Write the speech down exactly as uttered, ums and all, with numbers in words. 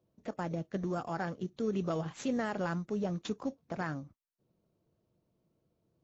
kepada kedua orang itu di bawah sinar lampu yang cukup terang.